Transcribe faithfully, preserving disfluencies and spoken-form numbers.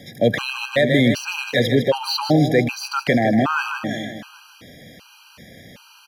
Okay, that being as with the phones, they get in our mind.